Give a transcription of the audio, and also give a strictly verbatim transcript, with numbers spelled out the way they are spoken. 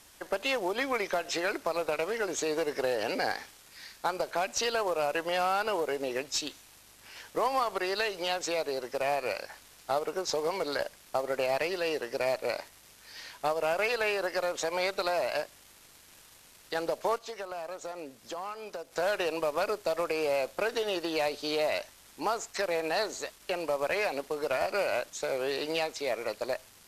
பற்றிய ஒலி ஒளி காட்சிகள் பல தடவைகள் செய்திருக்கிறேன். அந்த காட்சியில் ஒரு அருமையான ஒரு நிகழ்ச்சி. ரோமாபுரியில் இஞ்ஞாசியார் இருக்கிறார். அவருக்கு சுகம் இல்லை. அவருடைய அறையில் இருக்கிறார். அவர் அறையில் இருக்கிற சமயத்தில் அந்த போர்ச்சுகல் அரசன் ஜான் த தேர்ட் என்பவர் தன்னுடைய பிரதிநிதியாகிய மஸ்கரெனஸ் என்பவரை அனுப்புகிறார் இஞ்ஞாசியாரிடத்தில்.